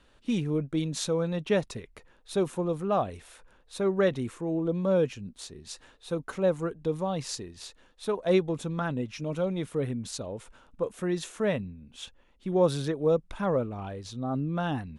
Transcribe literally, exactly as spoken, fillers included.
He who had been so energetic, so full of life, so ready for all emergencies, so clever at devices, so able to manage not only for himself, but for his friends. He was, as it were, paralysed and unmanned.